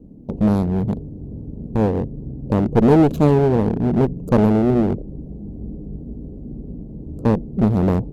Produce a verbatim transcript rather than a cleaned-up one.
ออกมานะฮะเออแต่ผมไม่มีไข้เลยเมื่อก่อนหน้านี้ไม่มีก็มาหาหมอ